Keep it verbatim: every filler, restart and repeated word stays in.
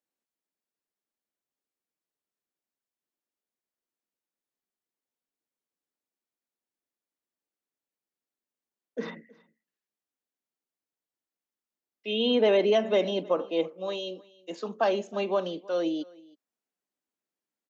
Sí, deberías venir porque es muy es un país muy bonito y